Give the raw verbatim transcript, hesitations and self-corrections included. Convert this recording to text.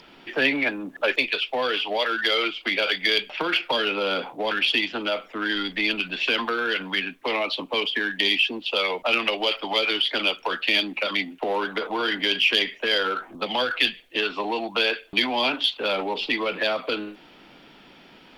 thing. And I think as far as water goes, we had a good first part of the water season up through the end of December, and we did put on some post irrigation. So I don't know what the weather's going to portend coming forward, but we're in good shape there. The market is a little bit nuanced. Uh, we'll see what happens